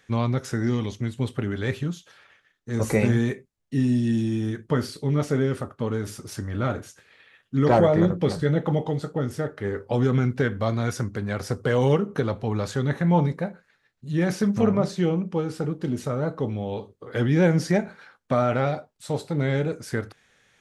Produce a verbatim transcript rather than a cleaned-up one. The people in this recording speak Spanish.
no han accedido a los mismos privilegios, Ok, este, y pues una serie de factores similares. Lo claro, cual claro, pues claro. tiene como consecuencia que obviamente van a desempeñarse peor que la población hegemónica y esa Ujú. información puede ser utilizada como evidencia para sostener cierto